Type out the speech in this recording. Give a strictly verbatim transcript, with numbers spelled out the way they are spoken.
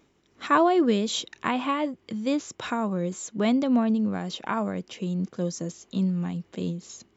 How I wish I had these powers when the morning rush hour train closes in my face.